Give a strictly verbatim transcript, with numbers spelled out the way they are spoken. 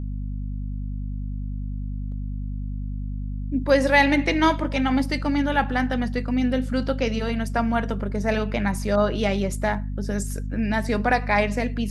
Pues realmente no, porque no me estoy comiendo la planta, me estoy comiendo el fruto que dio y no está muerto porque es algo que nació y ahí está. O sea, es- nació para caerse al piso.